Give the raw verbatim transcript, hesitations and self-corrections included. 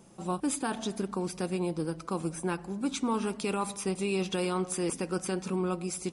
Wystarczy tylko ustawienie dodatkowych znaków. Być może kierowcy wyjeżdżający z tego centrum logistycznego